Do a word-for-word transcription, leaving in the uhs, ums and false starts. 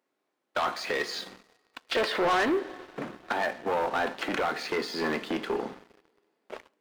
docs case. Just one? I had, well, I had two docs cases and a key tool.